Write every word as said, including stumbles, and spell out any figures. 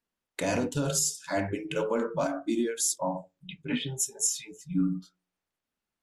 Carothers had been troubled by periods of depression since his youth.